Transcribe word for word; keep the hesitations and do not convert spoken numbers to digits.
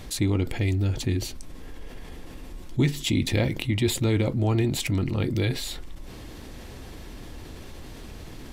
See what a pain that is. With G TEC, you just load up one instrument like this,